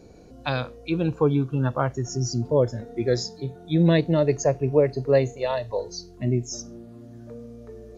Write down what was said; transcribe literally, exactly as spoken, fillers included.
uh, even for you cleanup artists, is important, because if you might not exactly where to place the eyeballs, and it's